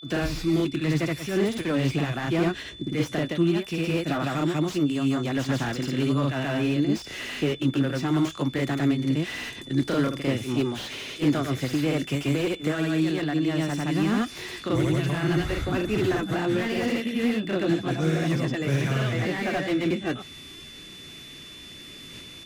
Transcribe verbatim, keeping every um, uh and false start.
otras múltiples secciones, pero es la gracia de esta tertulia que trabajamos en guión, ya lo sabes, te lo digo cada viernes, que improvisamos completamente todo lo que decimos. Entonces, Fidel, que quede de hoy en la línea de salida, con muchas ganas de compartir la palabra con las palabras que se le empieza.